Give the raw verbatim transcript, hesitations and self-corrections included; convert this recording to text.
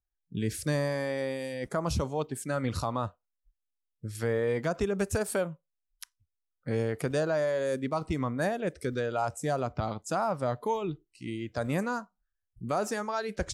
לפני כמה שבועות לפני המלחמה, והגעתי לבית ספר, כדי, דיברתי עם המנהלת כדי להציע לה את ההרצאה והכל, כי היא התעניינה, ואז היא אמרה לי,